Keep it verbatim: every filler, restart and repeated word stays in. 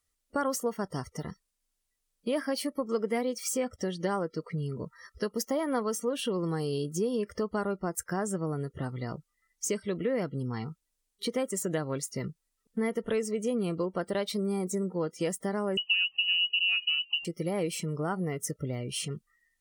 Пару слов от автора. Я хочу поблагодарить всех, кто ждал эту книгу, кто постоянно выслушивал мои идеи, кто порой подсказывал и направлял. Всех люблю и обнимаю. Читайте с удовольствием. На это произведение был потрачен не один год, я старалась впечатляющим, главное — цепляющим.